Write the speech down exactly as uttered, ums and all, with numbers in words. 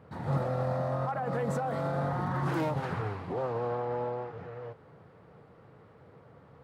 I don't think so.